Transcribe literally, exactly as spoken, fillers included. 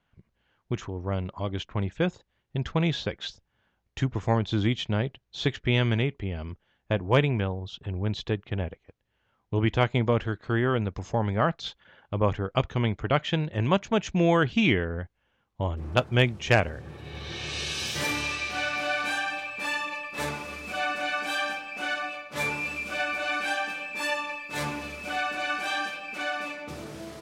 which will run August twenty-fifth and twenty-sixth. Two performances each night, six p.m. and eight p.m. at Whiting Mills in Winsted, Connecticut. We'll be talking about her career in the performing arts, about her upcoming production, and much, much more here on Nutmeg Chatter.